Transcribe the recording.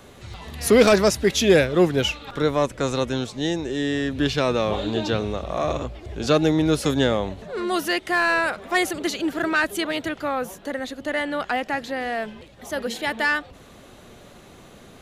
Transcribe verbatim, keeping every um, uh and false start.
Słychać was w Piechcinie również. Prywatka z Radiem Żnin i biesiada niedzielna, a żadnych minusów nie mam. Muzyka, fajne są też informacje, bo nie tylko z naszego terenu, ale także z całego świata.